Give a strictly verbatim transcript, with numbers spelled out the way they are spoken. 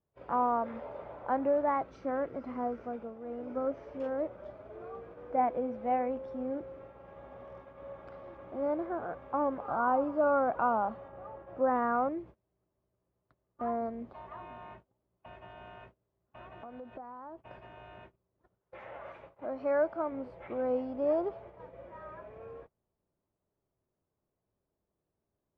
Um, under that shirt, it has like a rainbow shirt that is very cute. And then her um eyes are uh brown, and on the back, her hair comes braided.